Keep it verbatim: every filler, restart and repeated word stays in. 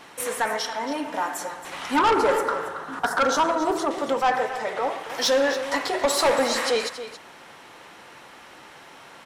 Zamieszkanie i pracę. Ja mam dziecko, a skoro żona nie wziął pod uwagę tego, że takie osoby z dziećmi